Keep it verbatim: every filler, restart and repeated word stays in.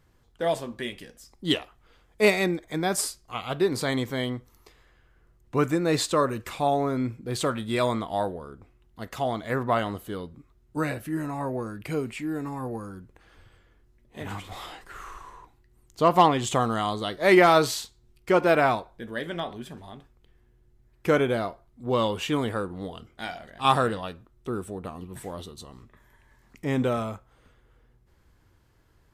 They're also being kids. Yeah. And and that's, I didn't say anything, but then they started calling, they started yelling the R word. Like calling everybody on the field, ref, you're an R word. Coach, you're an R word. And I'm like, whew. So I finally just turned around. I was like, hey guys, cut that out. Did Raven not lose her mind? Cut it out. Well, she only heard one. Oh, okay. I heard it like three or four times before I said something. And, uh,